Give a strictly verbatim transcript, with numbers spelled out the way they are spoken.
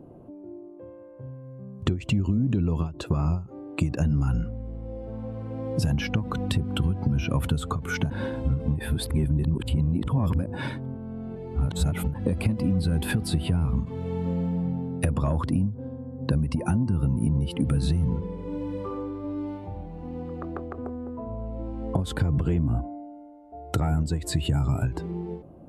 Durch die Rue de l'Oratoire geht ein Mann. Sein Stock tippt rhythmisch auf das Kopfstein. Er kennt ihn seit vierzig Jahren. Er braucht ihn, damit die anderen ihn nicht übersehen. Oskar Bremer, dreiundsechzig Jahre alt.